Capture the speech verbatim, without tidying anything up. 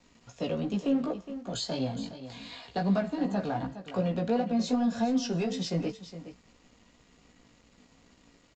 cero coma veinticinco por seis años. La comparación está clara. Con el P P la pensión en Jaén subió sesenta y